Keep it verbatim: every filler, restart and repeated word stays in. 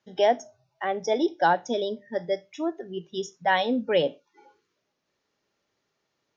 Get Angelica telling her the truth with his dying breath.